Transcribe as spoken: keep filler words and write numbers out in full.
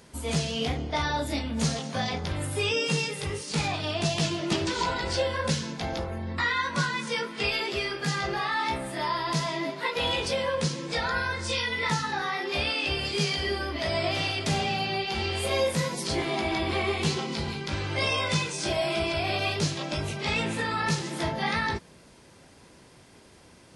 Say a thousand would, but seasons change. I want you, I want to feel you by my side. I need you, don't you know I need you, baby. Seasons change, feelings change. It's been so long since I found